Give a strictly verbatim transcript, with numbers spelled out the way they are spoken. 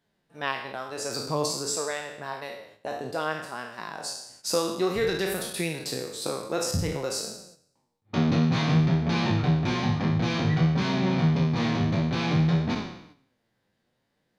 magnet on this as opposed to the ceramic magnet that the dime time has. So you'll hear the difference between the two. So let's take a listen.